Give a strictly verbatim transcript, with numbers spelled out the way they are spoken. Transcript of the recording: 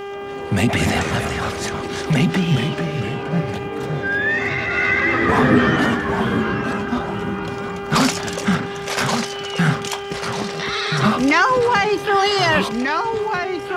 Maybe they left the hotel. Maybe. Maybe. No way through here. No way.